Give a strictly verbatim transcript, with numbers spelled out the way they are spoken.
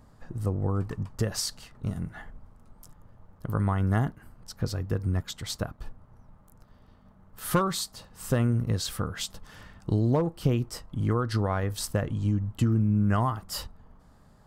the word disk in. Never mind that. It's because I did an extra step. First thing is first. Locate your drives that you do not